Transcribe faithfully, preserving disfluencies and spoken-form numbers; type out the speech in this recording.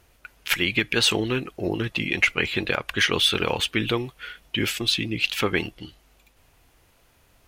Pflegepersonen ohne die entsprechende abgeschlossene Ausbildung dürfen sie nicht verwenden.